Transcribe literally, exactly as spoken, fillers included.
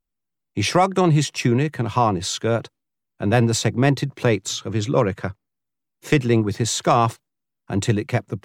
He shrugged on his tunic and harness skirt, and then the segmented plates of his lorica, fiddling with his scarf until it kept the